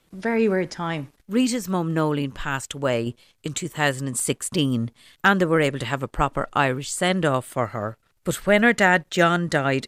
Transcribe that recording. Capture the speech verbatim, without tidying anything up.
very weird time. Rita's mum Nolene passed away in two thousand sixteen and they were able to have a proper Irish send-off for her. But when her dad John died